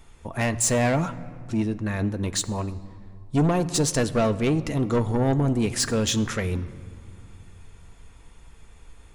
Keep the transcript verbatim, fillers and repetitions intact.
Oh, Aunt Sarah, pleaded Nan the next morning, you might just as well wait and go home on the excursion train.